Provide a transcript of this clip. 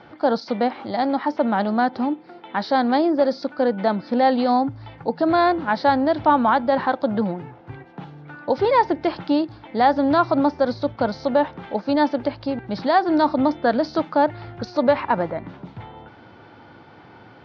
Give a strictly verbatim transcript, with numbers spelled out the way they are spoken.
السكر الصبح لأنه حسب معلوماتهم عشان ما ينزل السكر الدم خلال يوم، وكمان عشان نرفع معدل حرق الدهون. وفي ناس بتحكي لازم ناخد مصدر السكر الصبح، وفي ناس بتحكي مش لازم ناخد مصدر للسكر الصبح أبدا.